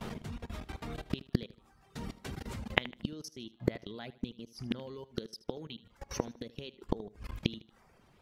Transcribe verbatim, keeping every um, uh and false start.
Hit play. And you'll see that lightning is no longer spawning from the head of the